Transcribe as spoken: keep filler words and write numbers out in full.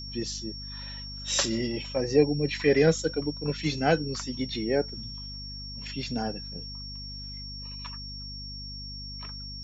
ver se, se fazia alguma diferença. Acabou que eu não fiz nada, não segui dieta, não, não fiz nada, cara.